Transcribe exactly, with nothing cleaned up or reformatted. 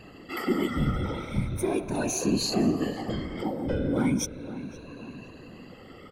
可以再到牺牲的万